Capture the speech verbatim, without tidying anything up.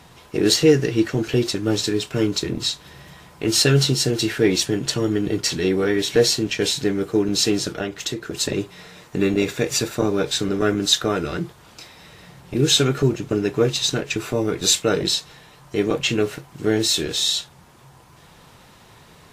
It was here that he completed most of his paintings. In seventeen seventy-three he spent time in Italy, where he was less interested in recording scenes of antiquity than in the effects of fireworks on the Roman skyline. He also recorded one of the greatest natural firework displays, the eruption of Vesuvius.